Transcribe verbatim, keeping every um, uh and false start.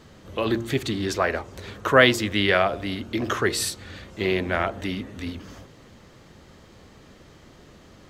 fifty years later. Crazy the uh, the increase in uh, the the